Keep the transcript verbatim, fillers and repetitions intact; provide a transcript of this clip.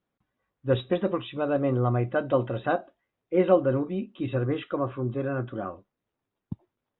Després d'aproximadament la meitat del traçat, és el Danubi qui serveix com a frontera natural.